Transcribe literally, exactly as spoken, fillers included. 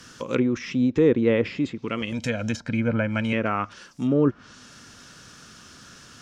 riuscite, riesci sicuramente a descriverla in maniera molto